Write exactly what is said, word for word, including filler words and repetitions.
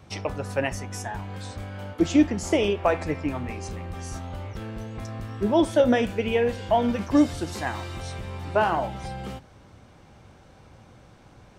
of the phonetic sounds, which you can see by clicking on these links. We've also made videos on the groups of sounds, vowels,